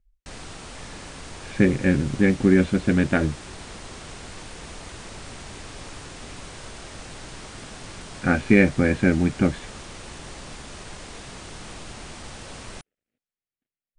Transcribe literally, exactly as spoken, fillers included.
Sí, es bien curioso ese metal. Así es, puede ser muy tóxico.